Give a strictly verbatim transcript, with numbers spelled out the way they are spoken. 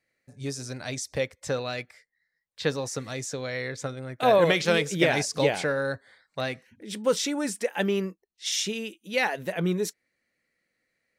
uses an ice pick to like chisel some ice away or something like that, oh, or make sure like yeah, an ice sculpture. Yeah. Like, well, she was. I mean, she. Yeah. I mean, this